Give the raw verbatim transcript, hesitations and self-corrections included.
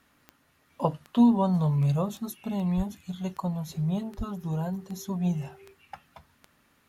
Obtuvo numerosos premios y reconocimientos durante su vida.